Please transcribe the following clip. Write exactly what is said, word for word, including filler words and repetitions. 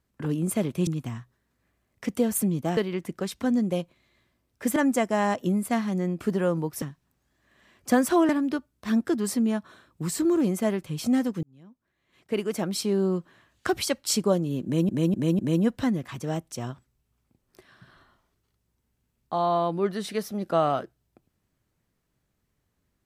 인사를 드립니다. 그때였습니다. 소리를 듣고 싶었는데 그 남자가 인사하는 부드러운 목소리. 전 서울 사람도 방긋 웃으며 웃음으로 인사를 대신하더군요. 그리고 잠시 후 커피숍 직원이 메뉴, 메뉴, 메뉴, 메뉴판을 가져왔죠. 아, 뭘 드시겠습니까?